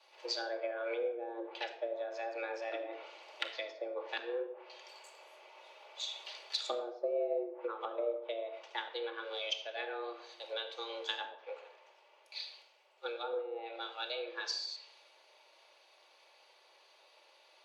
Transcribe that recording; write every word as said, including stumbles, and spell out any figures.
انشاءالله گرامی و کسب اجازه از منظر مترجم محترم. خلاصه مقاله‌ای که تقدیم همایش شده رو خدمتتون قرائت میکنم. عنوان مقاله این هست: